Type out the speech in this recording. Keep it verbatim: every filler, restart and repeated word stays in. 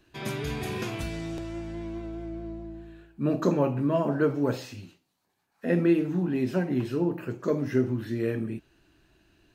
Mon commandement, le voici. Aimez-vous les uns les autres comme je vous ai aimés.